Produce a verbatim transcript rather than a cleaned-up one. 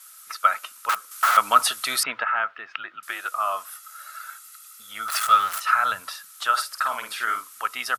back. But uh, Munster do seem to have this little bit of youthful talent just coming through. But these are